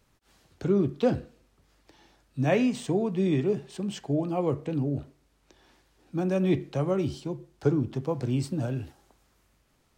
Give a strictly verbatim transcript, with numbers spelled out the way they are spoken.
Prute? Nei, så dyre som skoen har vært nå. Men det nytter vel ikke å prute på prisen heller.